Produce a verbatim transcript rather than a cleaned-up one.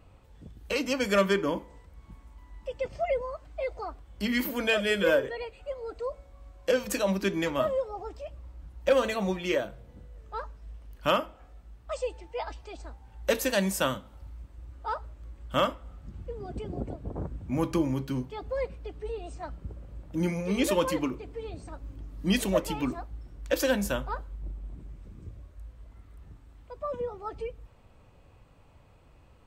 Eh, Dieu me grand fait non? Tu te fous moi? Et quoi? Il vit fou dans les là. Il moto. Eh, tu as moto de Nema. Eh, on est comme oublié. Hein? Hein? Ah, si tu peux acheter ça. Eh, tu as Nissan. Hein? Hein? Une moto, moto. Moto, moto. Tu as pas de plier ça. Ni ni sur mon tibolo. De plier ça. Ni sur mon tibolo. Eh, tu as Nissan. Hein? Tu n'as pas vu en voiture?